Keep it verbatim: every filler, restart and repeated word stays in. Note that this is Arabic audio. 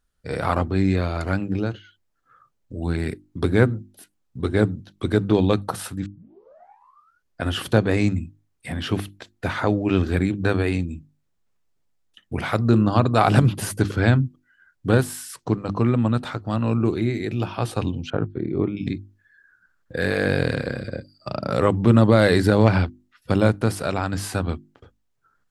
آه، عربية رانجلر. وبجد بجد بجد والله القصة دي أنا شفتها بعيني. يعني شفت التحول الغريب ده بعيني، ولحد النهاردة علامة استفهام. بس كنا كل ما نضحك معاه نقول له ايه ايه اللي حصل، مش عارف ايه، يقول لي آه ربنا بقى إذا وهب فلا تسأل عن السبب.